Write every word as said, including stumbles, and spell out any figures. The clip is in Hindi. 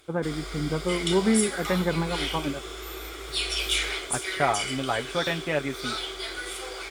पता अरिजीत सिंह का, तो वो भी अटेंड करने का मौका मिला था। अच्छा, तुमने लाइव शो अटेंड किया अरिजीत सिंह?